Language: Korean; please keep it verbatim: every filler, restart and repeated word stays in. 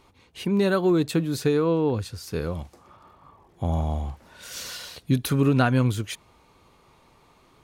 힘내라고 외쳐주세요 하셨어요. 어, 유튜브로 남영숙 씨